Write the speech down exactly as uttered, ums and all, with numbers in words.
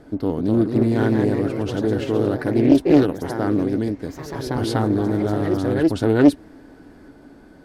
Negli ultimi anni ero responsabile solo dell'Accademia di Spidolo, quest'anno ovviamente passando nella responsabilità di